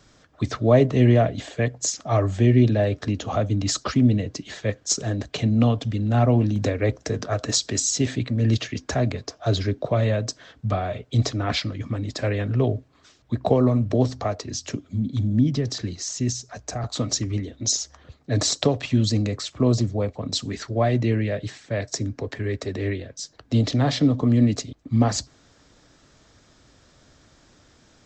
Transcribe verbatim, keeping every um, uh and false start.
with wide area effects are very likely to have indiscriminate effects and cannot be narrowly directed at a specific military target as required by international humanitarian law. We call on both parties to immediately cease attacks on civilians and stop using explosive weapons with wide area effects in populated areas. The international community must